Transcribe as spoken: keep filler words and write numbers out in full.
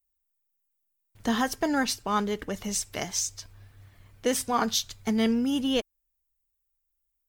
The husband responded with his fist. This launched an immediate